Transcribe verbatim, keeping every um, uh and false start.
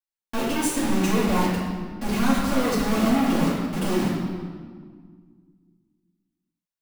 I instantly drew back and half closed my own door again.